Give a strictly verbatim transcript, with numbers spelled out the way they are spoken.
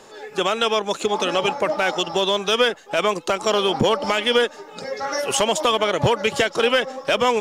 যে মাননীয় মুখ্যমন্ত্রী নবীন পট্টনায়ক উদ্বোধন দেবে এবং তাঁর যে ভোট মাগিবে সমস্ত পাখে ভোট ভিক্ষা করবে এবং